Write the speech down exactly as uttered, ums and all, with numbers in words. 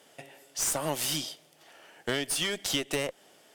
sans vie, un Dieu qui était